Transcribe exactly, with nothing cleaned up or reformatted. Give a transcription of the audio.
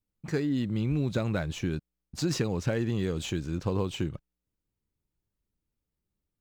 可以明目张胆去。之前我猜一定也有去，只是偷偷去嘛。